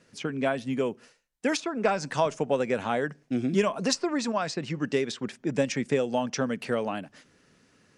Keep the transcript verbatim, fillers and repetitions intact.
certain guys, and you go, there's certain guys in college football that get hired. Mm-hmm. You know, this is the reason why I said Hubert Davis would eventually fail long-term at Carolina.